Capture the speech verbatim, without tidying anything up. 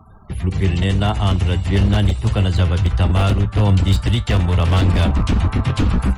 Filoham-pirenena Andry Rajoelina nitokana zava-bita maro tao amin'ny distrika Moramanga.